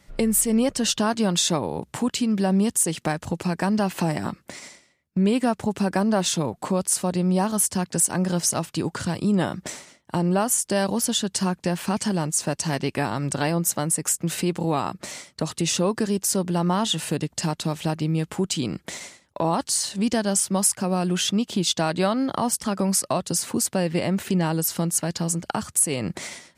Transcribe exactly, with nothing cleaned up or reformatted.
Inszenierte Stadionshow. Putin blamiert sich bei Propagandafeier. Mega-Propagandashow kurz vor dem Jahrestag des Angriffs auf die Ukraine. Anlass der russische Tag der Vaterlandsverteidiger am dreiundzwanzigsten Februar. Doch die Show geriet zur Blamage für Diktator Wladimir Putin. Ort, wieder das Moskauer Luschniki-Stadion, Austragungsort des Fußball-W M-Finales von zweitausendachtzehn.